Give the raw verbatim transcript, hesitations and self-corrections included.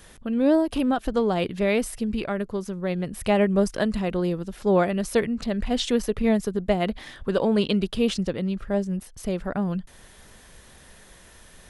When Marilla came up for the light, various skimpy articles of raiment scattered most untidily over the floor, and a certain tempestuous appearance of the bed were the only indications of any presence save her own.